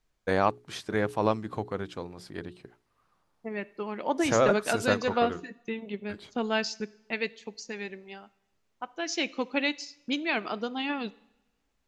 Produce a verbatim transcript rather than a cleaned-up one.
Veya altmış liraya falan bir kokoreç olması gerekiyor. Evet doğru. O da işte Sever bak misin az sen önce kokoreç? bahsettiğim gibi salaşlık. Evet çok severim ya. Hatta şey kokoreç bilmiyorum Adana'ya